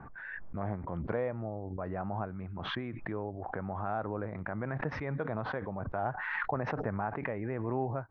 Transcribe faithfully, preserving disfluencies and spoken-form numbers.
nos encontremos, vayamos al mismo sitio, busquemos árboles. En cambio, en este siento que no sé, como está con esa temática ahí de brujas,